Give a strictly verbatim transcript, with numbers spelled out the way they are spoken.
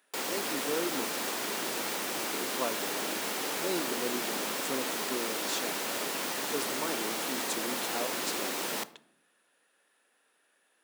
Thank you very much. Replied the man, laying the money down in front of the door of the shack, because the miner refused to reach out his hand.